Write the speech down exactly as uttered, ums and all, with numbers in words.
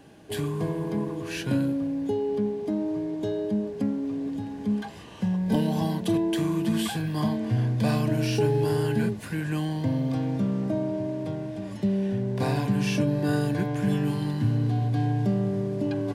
touche. On rentre tout doucement par le chemin le plus long, par le chemin le plus long.